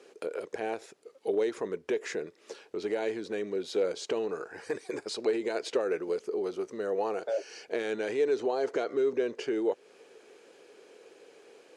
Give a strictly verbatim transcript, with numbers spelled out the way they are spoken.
a path away from addiction. It was a guy whose name was uh, Stoner, and that's the way he got started with was with marijuana. And uh, he and his wife got moved into